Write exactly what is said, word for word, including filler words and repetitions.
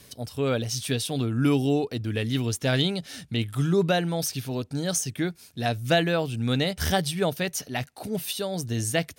entre la situation de l'euro et de la livre sterling, mais globalement ce qu'il faut retenir, c'est que la valeur d'une monnaie traduit en fait la confiance des acteurs